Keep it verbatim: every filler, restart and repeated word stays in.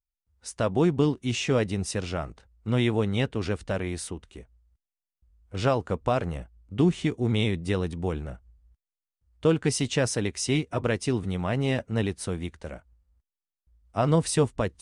С тобой был еще один сержант, но его нет уже вторые сутки. Жалко парня, духи умеют делать больно. Только сейчас Алексей обратил внимание на лицо Виктора. Оно все в подтексте.